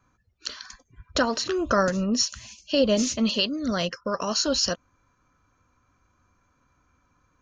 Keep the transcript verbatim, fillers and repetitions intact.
Dalton Gardens, Hayden, and Hayden Lake were also settled.